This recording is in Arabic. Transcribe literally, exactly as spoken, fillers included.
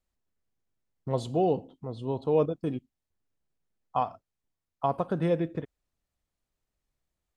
مظبوط مظبوط، هو ده ال- أع- اعتقد هي دي التركية.